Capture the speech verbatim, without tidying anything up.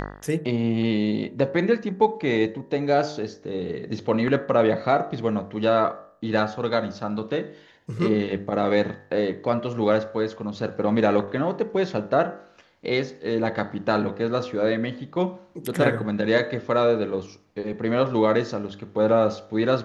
Sí, Y depende del tiempo que tú tengas este, disponible para viajar, pues bueno, tú ya irás organizándote ujú, eh, para ver eh, cuántos lugares puedes conocer. Pero mira, lo que no te puede saltar es eh, la capital, lo que es la Ciudad de México. Yo te claro. recomendaría que fuera de los eh, primeros lugares a los que puedas, pudieras